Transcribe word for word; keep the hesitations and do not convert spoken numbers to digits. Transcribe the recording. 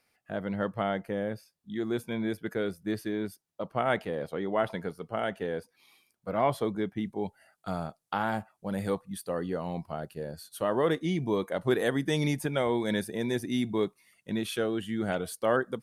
having her podcast. You're listening to this because this is a podcast, or you're watching it because it's a podcast. But also, good people, uh, I want to help you start your own podcast. So I wrote an ebook. I put everything you need to know, and it's in this ebook, and it shows you how to start the